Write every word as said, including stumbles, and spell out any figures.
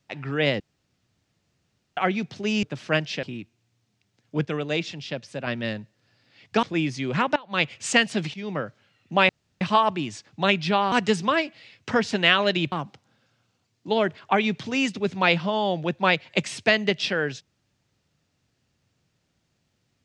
that grid? Are you pleased with the friendship I keep, with the relationships that I'm in? God please you. How about my sense of humor, my hobbies, my job? Does my personality up? Lord, are you pleased with my home, with my expenditures?